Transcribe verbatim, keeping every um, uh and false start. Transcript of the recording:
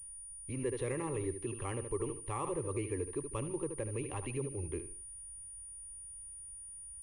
இந்த சரணாலயத்தில் காணப்படும் தாவர வகைகளுக்கு பன்முகத்தன்மை அதிகம் உண்டு.